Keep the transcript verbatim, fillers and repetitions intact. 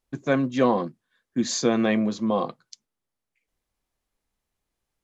with them John, whose surname was Mark.